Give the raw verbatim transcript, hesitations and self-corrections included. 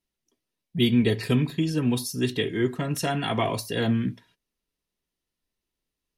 Wegen der Krim-Krise musste sich der Ölkonzern aber aus dem